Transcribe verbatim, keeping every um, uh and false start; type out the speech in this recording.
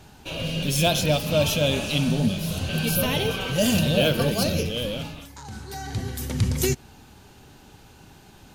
This is actually our first show in Bournemouth. You excited? Yeah, yeah, yeah, very excited. Yeah, yeah.